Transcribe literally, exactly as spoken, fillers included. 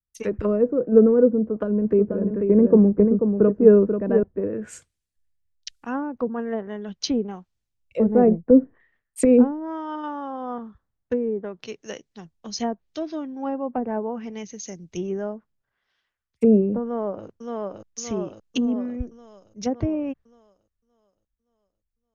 de todo eso, los números son totalmente diferentes, totalmente tienen como que sus como propios, propios caracteres. Ah, como en, en los chinos. Exacto, sí. Ah, pero que, no, o sea, todo nuevo para vos en ese sentido. Sí. Todo, todo, sí. Y todo, ya te